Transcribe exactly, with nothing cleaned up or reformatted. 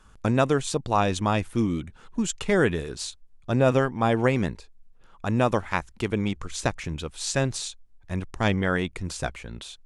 Another supplies my food, whose care it is. Another my raiment. Another hath given me perceptions of sense and primary conceptions.